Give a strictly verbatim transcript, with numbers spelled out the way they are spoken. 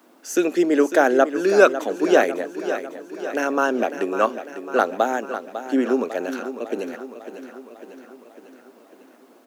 ซึ่งพี่ไม่รู้การรับเลือกของผู้ใหญ่เนี่ยหน้าม่านแบบดึงเนาะหลังบ้านพี่ไม่รู้เหมือนกันนะครับว่าเป็นยังไง